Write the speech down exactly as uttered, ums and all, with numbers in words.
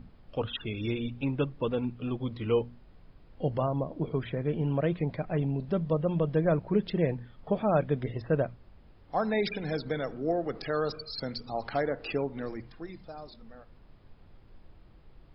qorsheeyay in dad badan lagu dilo. Obama wuxuu sheegay in Mareykanka ay muddo badanba dagaal kula jireen kooxaha argagixisada. Our nation has been at war with terrorists since Al-Qaeda killed nearly three thousand Americans.